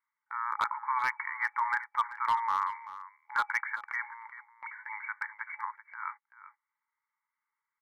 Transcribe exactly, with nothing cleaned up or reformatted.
Akokoľvek je to mesto, v ktorom napriek všetkému myslím, že bezpečnosť